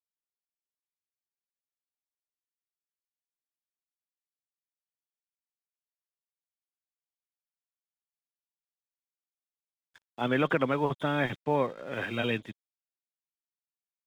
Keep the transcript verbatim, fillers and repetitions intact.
A mí lo que no me gusta es por eh, la lentitud